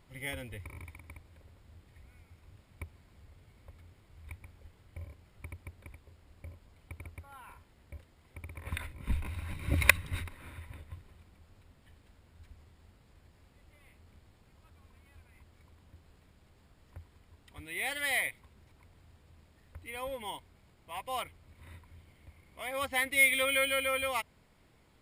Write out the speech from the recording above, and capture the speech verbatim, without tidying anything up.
Obrigado, André. Cuando hierve, tira humo, vapor. Oye, vos sentís glu, glu, glu, glu, glu.